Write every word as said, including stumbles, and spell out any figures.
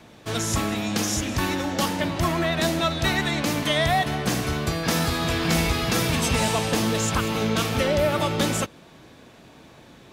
The city you see, the walking wounded and the living dead. It's never been this hot and I've never been so